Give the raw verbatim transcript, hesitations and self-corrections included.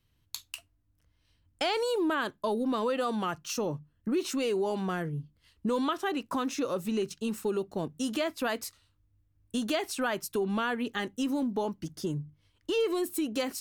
Any man or woman wey don mature reach where e wan marry, no matter the country or village im follow come, e get right e get right to marry and even born pikin. E even still get